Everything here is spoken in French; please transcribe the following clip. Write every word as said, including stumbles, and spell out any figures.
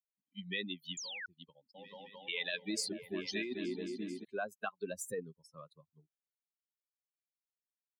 humaine et vivante et vibrante. Et elle avait ce projet de, de, de classe d'art de la scène au conservatoire. Donc,